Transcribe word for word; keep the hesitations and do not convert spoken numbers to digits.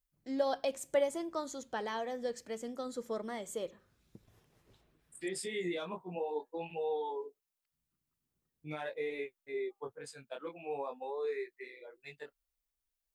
lo expresen con sus palabras, lo expresen con su forma de ser. Sí, sí, digamos como, como eh, eh, pues presentarlo como a modo de, de alguna